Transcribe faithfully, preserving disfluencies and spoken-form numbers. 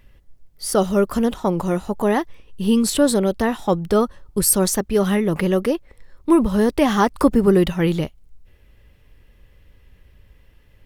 চহৰখনত সংঘৰ্ষ কৰা হিংস্ৰ জনতাৰ শব্দ ওচৰ চাপি অহাৰ লগে লগে মোৰ ভয়তে হাত কঁপিবলৈ ধৰিলে।